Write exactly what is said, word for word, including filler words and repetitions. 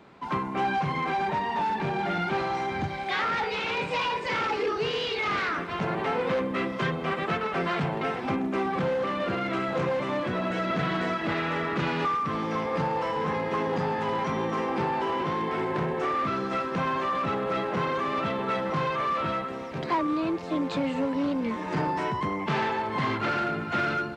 Carne sense joguina.